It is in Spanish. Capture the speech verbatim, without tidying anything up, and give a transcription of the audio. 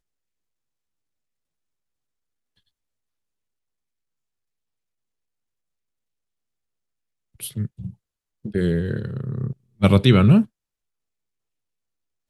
Pues, de narrativa, ¿no?